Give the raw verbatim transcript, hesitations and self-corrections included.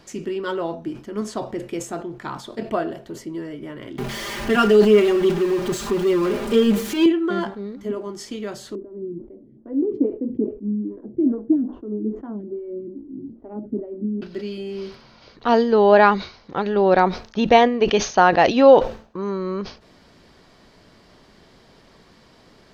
Sì, prima l'Hobbit, non so perché è stato un caso, e poi ho letto Il Signore degli Anelli, però devo dire che è un libro molto scorrevole, e il film mm-hmm. te lo consiglio assolutamente. Ma invece perché mh, a te non piacciono le saghe tratte dai libri? Allora, allora, dipende che saga. Io mm,